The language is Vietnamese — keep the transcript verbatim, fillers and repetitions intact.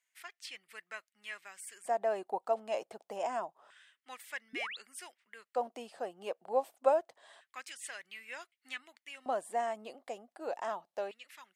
phát triển vượt bậc nhờ vào sự ra đời của công nghệ thực tế ảo. Một phần mềm ứng dụng được công ty khởi nghiệp Wolfbird có trụ sở New York nhắm mục tiêu mở ra những cánh cửa ảo tới những phòng